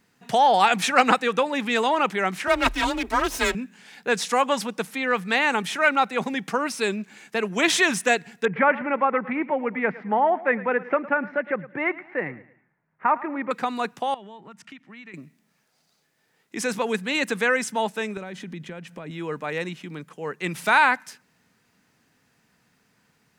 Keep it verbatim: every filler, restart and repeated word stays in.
Paul, I'm sure I'm not the, don't leave me alone up here. I'm sure I'm not the only person that struggles with the fear of man. I'm sure I'm not the only person that wishes that the judgment of other people would be a small thing, but it's sometimes such a big thing. How can we become like Paul? Well, let's keep reading. He says, but with me, it's a very small thing that I should be judged by you or by any human court. In fact,